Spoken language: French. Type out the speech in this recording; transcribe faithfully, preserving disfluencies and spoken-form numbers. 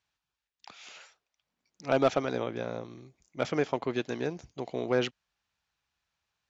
Ouais, ma femme, elle aimerait bien. Ma femme est franco-vietnamienne, donc on voyage.